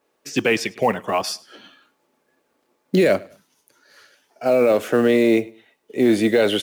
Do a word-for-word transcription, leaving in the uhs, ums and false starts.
the basic point across. Yeah. I don't know. For me, it was, you guys were